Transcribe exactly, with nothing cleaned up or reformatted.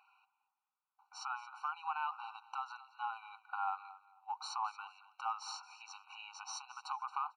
So, for anyone out there that doesn't know um, what Simon does, he's a, he is a cinematographer.